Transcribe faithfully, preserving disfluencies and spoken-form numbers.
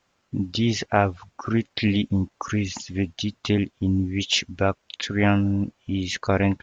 These have greatly increased the detail in which Bactrian is currently used.